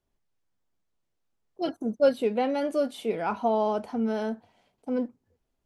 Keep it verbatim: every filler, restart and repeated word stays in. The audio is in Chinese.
作曲作曲，Batman 作曲，然后他们他们